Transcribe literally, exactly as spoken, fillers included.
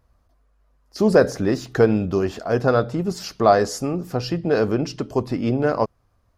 Zusätzlich können durch alternatives Splicen verschiedene erwünschte Proteine aus